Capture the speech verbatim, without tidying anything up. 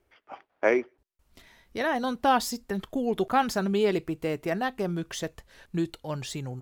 Hei. Ja näin on taas sitten kuultu kansan mielipiteet ja näkemykset. Nyt on sinun